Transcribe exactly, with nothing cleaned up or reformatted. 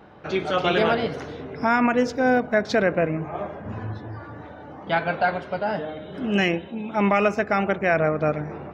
हाँ, मरीज का फ्रैक्चर है पैर में। क्या करता है कुछ पता है? नहीं, अम्बाला से काम करके आ रहा है, बता रहा है।